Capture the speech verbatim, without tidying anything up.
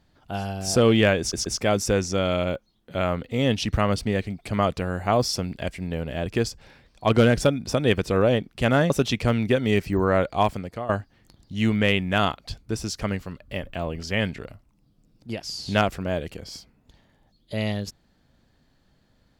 Uh, so yeah, Scout says, uh, um, and she promised me I can come out to her house some afternoon. Atticus, I'll go next sun- Sunday if it's all right. Can I? I said she'd come get me if you were off in the car. You may not. This is coming from Aunt Alexandra. Yes. Not from Atticus. And